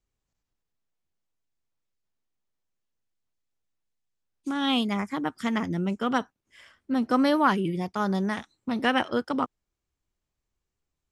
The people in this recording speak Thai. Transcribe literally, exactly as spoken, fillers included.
ไม่นะถ้าแบบขนาดนั้นมันก็แบบมันก็ไม่ไหวอยู่นะตอนนั้นน่ะมันก็แบบเออก็บอก